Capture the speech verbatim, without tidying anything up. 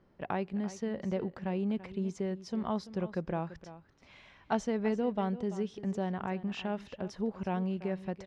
Ereignisse in der Ukraine-Krise zum Ausdruck gebracht. Acevedo wandte sich in seiner Eigenschaft als hochrangiger Vertreter